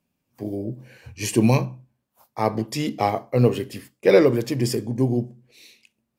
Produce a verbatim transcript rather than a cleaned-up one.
pour justement aboutir à un objectif. Quel est l'objectif de ces deux groupes?